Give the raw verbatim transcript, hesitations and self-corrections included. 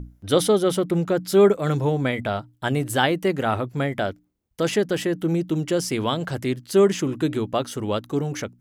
जसो जसो तुमकां चड अणभव मेळटा आनी जायते ग्राहक मेळटात, तशे तशे तुमी तुमच्या सेवांखातीर चड शुल्क घेवपाक सुरवात करूंक शकतात.